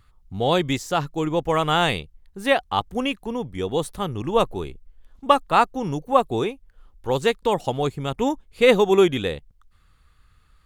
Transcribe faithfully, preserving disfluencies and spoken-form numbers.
মই বিশ্বাস কৰিব পৰা নাই যে আপুনি কোনো ব্যৱস্থা নোলোৱাকৈ বা কাকো নোকোৱাকৈ প্ৰজেক্টৰ সময়সীমাটো শেষ হ'বলৈ দিলে।